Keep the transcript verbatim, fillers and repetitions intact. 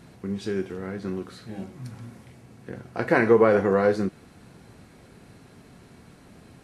When you say the horizon looks... Yeah. Yeah. I kind of go by the horizon.